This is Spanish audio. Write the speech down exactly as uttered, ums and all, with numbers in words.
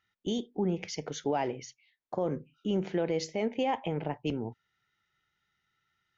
y unisexuales, con inflorescencia en racimo.